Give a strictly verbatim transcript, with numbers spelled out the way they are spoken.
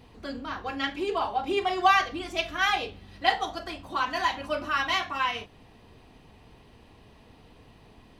ตึงมากวันนั้นพี่บอกว่าพี่ไม่ว่าแต่พี่จะเช็คให้และปกติขวัญนั่นแหละเป็นคนพาแม่ไป